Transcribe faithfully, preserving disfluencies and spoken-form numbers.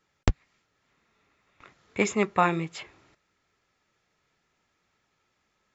песня память